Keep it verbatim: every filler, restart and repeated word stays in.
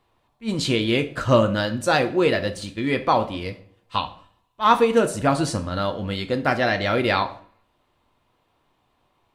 并且也可能在未来的几个月暴跌。好，巴菲特指标是什么呢？我们也跟大家来聊一聊。